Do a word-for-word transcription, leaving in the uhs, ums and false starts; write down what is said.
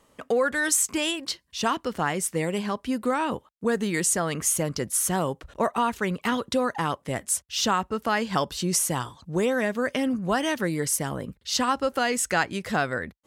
Order stage? Shopify's there to help you grow. Whether you're selling scented soap or offering outdoor outfits, Shopify helps you sell. Wherever and whatever you're selling, Shopify's got you covered.